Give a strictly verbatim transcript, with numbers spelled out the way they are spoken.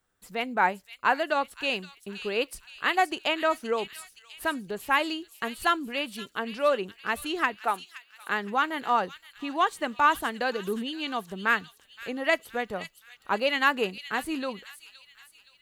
went by, other dogs came in crates and at the end of ropes, some docilely and some raging and roaring as he had come, and one and all he watched them pass under the dominion of the man in a red sweater, again and again as he looked